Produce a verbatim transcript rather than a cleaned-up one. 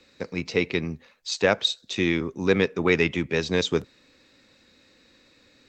taken steps to limit the way they do business with